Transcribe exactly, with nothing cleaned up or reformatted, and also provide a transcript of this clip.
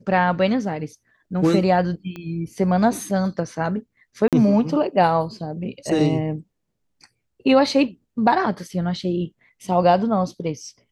para Buenos Aires, num Foi, feriado de Semana Santa, sabe? Foi muito uhum, legal, sabe? sei. É, e eu achei barato, assim, eu não achei salgado não os preços.